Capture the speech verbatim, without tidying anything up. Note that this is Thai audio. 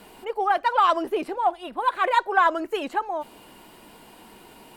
นี่กูเลยต้องรอมึงสี่ชั่วโมงอีกเพราะว่าคราวที่แล้วกูรอมึงสี่ชั่วโมง